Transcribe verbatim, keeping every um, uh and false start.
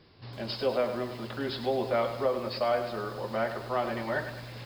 and still have room for the crucible without rubbing the sides or, or back or front anywhere.